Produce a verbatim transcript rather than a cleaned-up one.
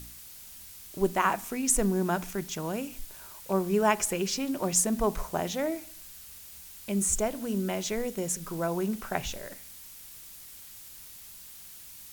Would that free some room up for joy or relaxation or simple pleasure? Instead, we measure this growing pressure.